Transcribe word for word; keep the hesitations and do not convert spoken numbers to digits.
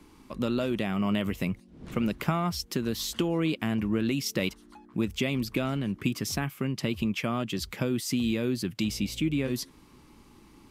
the lowdown on everything, from the cast to the story and release date, with James Gunn and Peter Safran taking charge as co-C E Os of D C Studios.